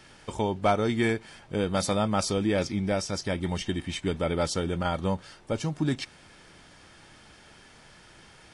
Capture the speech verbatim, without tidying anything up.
خب برای مثلا مسائلی از این دست هست که اگه مشکلی پیش بیاد برای وسایل مردم و چون پول